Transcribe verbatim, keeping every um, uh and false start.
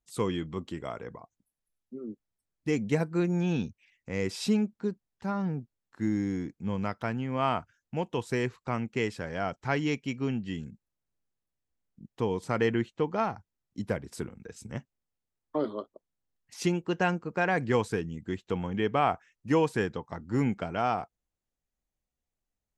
そういう武器があれば。うん、で、逆に、えー、シンクタンクの中には、元政府関係者や退役軍人とされる人がいたりするんですね。はいはい。シンクタンクから行政に行く人もいれば、行政とか軍から